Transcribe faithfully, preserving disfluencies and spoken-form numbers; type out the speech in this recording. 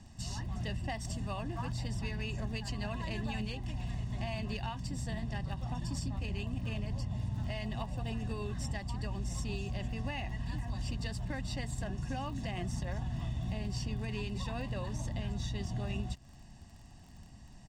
The festival, which is very original and unique, and the artisans that are participating in it and offering goods that you don't see everywhere. She just purchased some clog dancer and she really enjoyed those, and she's going to